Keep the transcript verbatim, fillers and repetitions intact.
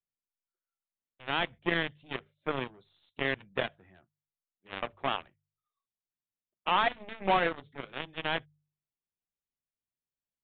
And I guarantee you Philly was scared to death of him, you know, of Clowney. I knew Mario was good, and, and I